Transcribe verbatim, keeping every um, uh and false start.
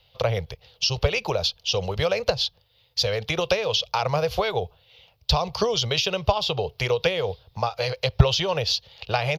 otra gente. Sus películas son muy violentas. Se ven tiroteos, armas de fuego. Tom Cruise, Mission Impossible, tiroteo, explosiones. La gente